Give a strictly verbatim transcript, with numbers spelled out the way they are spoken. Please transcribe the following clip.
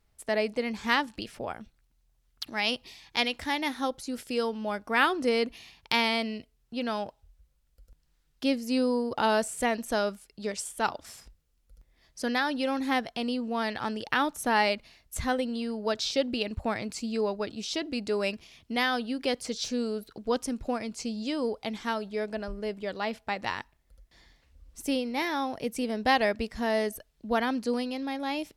that I didn't have before, right? And it kind of helps you feel more grounded and, you know, gives you a sense of yourself. So now you don't have anyone on the outside telling you what should be important to you or what you should be doing. Now you get to choose what's important to you and how you're going to live your life by that. See, now it's even better because what I'm doing in my life